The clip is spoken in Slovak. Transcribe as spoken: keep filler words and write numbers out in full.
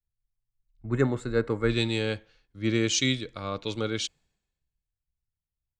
bude musieť aj to vedenie vyriešiť a to sme riešili